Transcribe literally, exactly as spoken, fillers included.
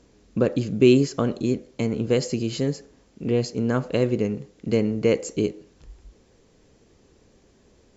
but if based on it and investigations there's enough evidence then that's it